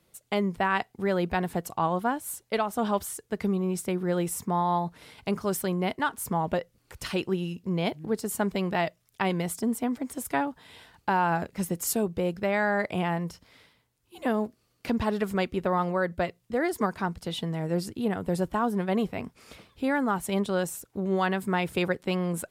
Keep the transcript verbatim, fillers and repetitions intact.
And that really benefits all of us. It also helps the community stay really small and closely knit. Not small, but tightly knit, which is something that I missed in San Francisco because uh, it's so big there. And, you know, competitive might be the wrong word, but there is more competition there. There's, you know, there's a thousand of anything. Here in Los Angeles, one of my favorite things